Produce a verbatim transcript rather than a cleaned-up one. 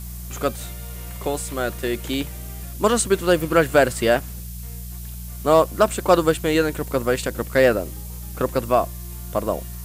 na przykład kosmetyki. Można sobie tutaj wybrać wersję. No, dla przykładu weźmy jeden kropka dwadzieścia kropka jeden kropka dwa, pardon.